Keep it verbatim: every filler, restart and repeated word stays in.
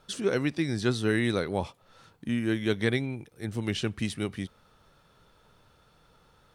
I feel everything is just very like, wow, you, you're getting information piecemeal, piece.